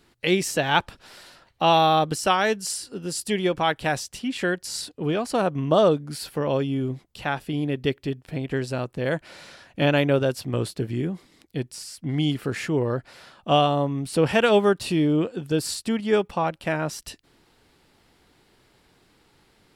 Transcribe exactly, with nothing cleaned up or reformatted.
ASAP. Uh, besides the Studio Podcast t-shirts, we also have mugs for all you caffeine-addicted painters out there. And I know that's most of you. It's me for sure. Um, so head over to the Studio Podcast